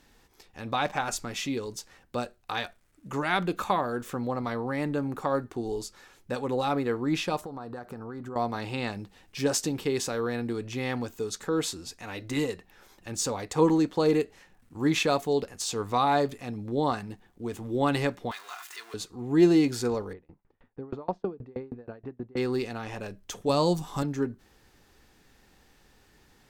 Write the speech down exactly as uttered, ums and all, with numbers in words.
and bypassed my shields, but I grabbed a card from one of my random card pools that would allow me to reshuffle my deck and redraw my hand just in case I ran into a jam with those curses, and I did. And so I totally played it, reshuffled, and survived and won with one hit point left. It was really exhilarating. There was also a day that I did the daily and I had a twelve hundred